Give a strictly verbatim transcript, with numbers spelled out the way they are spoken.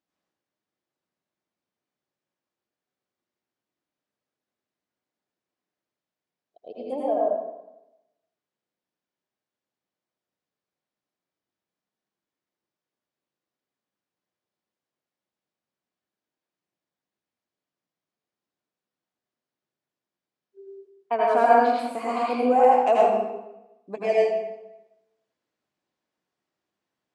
itu أنا فعلًا شُفتها حلوة أوي، بجد.